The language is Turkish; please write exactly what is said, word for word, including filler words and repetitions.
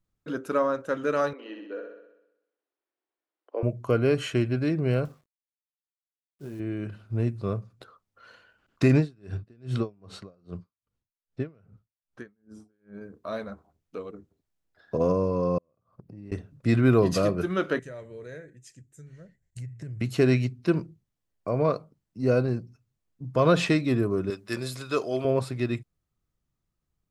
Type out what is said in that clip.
Traventenleri hangi ilde? Pamukkale şeyde değil mi ya? Ee, neydi lan? Denizli. Denizli olması lazım. Değil mi? Denizli. Aynen. Doğru. Aa, iyi. Bir bir oldu Hiç abi. gittin mi peki abi oraya? Hiç gittin mi? Gittim. Bir kere gittim ama yani bana şey geliyor böyle. Denizli'de olmaması gerek.